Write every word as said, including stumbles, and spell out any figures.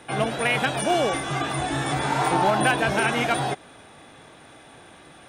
ลงเปลทั้งคู่อุบลราชธานีครับ